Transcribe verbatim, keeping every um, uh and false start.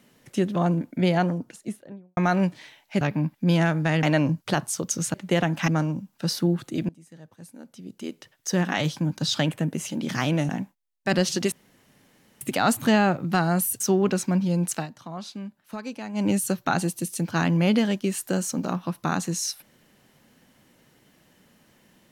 worden wären. Und das ist ein junger Mann, hätte sagen, mehr, weil einen Platz sozusagen, der dann kann man versucht, eben diese Repräsentativität zu erreichen. Und das schränkt ein bisschen die Reine ein. Bei der Statistik Austria war es so, dass man hier in zwei Tranchen vorgegangen ist, auf Basis des zentralen Melderegisters und auch auf Basis